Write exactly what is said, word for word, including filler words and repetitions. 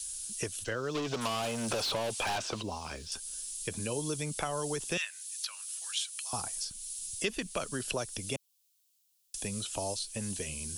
If verily the mind thus all passive lies, if no living power within its own force supplies, if it but reflect again things false and vain,